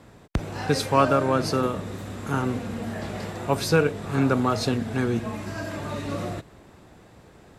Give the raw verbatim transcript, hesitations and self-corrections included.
His father was uh, an officer in the Merchant Navy.